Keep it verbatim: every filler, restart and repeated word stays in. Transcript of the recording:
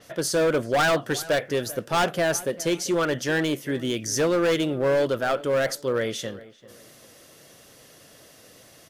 Episode of Wild Perspectives, the podcast that takes you on a journey through the exhilarating world of outdoor exploration.